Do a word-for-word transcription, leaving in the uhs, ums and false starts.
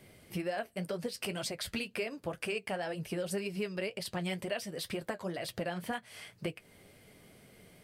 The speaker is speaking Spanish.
Entonces, que nos expliquen por qué cada veintidós de diciembre España entera se despierta con la esperanza de que